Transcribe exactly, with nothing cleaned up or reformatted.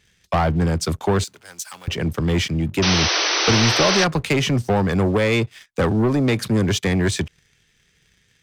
five minutes. Of course, it depends how much information you give me. But if you fill out the application form in a way that really makes me understand your situation,